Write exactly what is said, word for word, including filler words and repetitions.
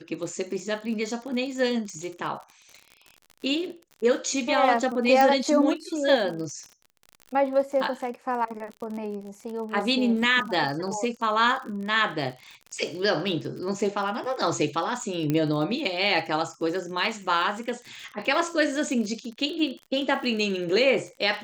porque você precisa aprender japonês antes e tal. E eu tive aula É, de porque japonês ela durante tinha um muitos motivo. anos. Mas você A, consegue falar japonês, assim, ou a Vini, você fica nada, não sei receoso? falar nada. Sei- não, minto, não sei falar nada, não. Sei falar assim, meu nome é, aquelas coisas mais básicas, aquelas coisas assim, de que quem, quem tá aprendendo inglês é a